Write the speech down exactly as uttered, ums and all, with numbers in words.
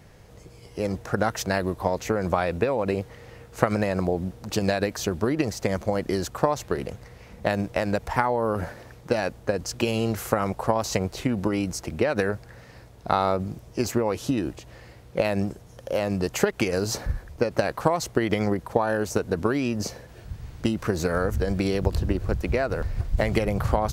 in production agriculture and viability from an animal genetics or breeding standpoint is crossbreeding. And, and the power that, that's gained from crossing two breeds together uh, is really huge. And, and the trick is that that crossbreeding requires that the breeds be preserved and be able to be put together. And getting cross